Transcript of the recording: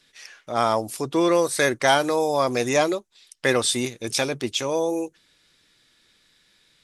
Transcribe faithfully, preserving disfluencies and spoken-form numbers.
A un futuro cercano a mediano, pero sí, échale pichón.